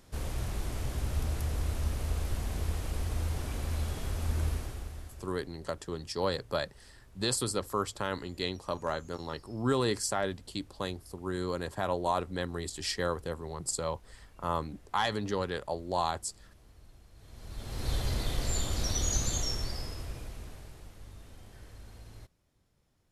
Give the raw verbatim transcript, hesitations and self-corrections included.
through it and got to enjoy it. But this was the first time in Game Club where I've been like really excited to keep playing through, and I've had a lot of memories to share with everyone. So um, I've enjoyed it a lot.